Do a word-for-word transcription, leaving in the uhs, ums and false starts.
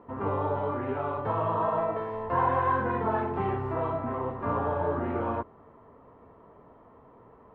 Glory above, everybody give from your glory above.